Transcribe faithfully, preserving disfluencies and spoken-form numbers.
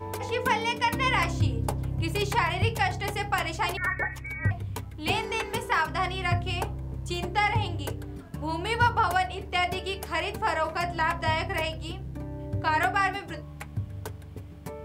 राशिफल ने कन्या राशि, किसी शारीरिक कष्ट से परेशानी, लेन देन में सावधानी रखें, चिंता रहेंगी। भूमि व भवन इत्यादि की खरीद फरोख्त लाभदायक रहेगी। कारोबार में